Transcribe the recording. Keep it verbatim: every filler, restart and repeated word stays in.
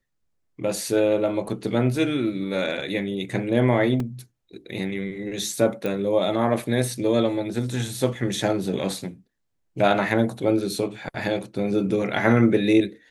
بس آه، لما كنت بنزل آه، يعني كان ليا مواعيد، يعني مش ثابتة. اللي هو أنا أعرف ناس اللي هو لو ما نزلتش الصبح مش هنزل أصلا. لا، أنا أحيانا كنت بنزل الصبح، أحيانا كنت بنزل الظهر، أحيانا بالليل.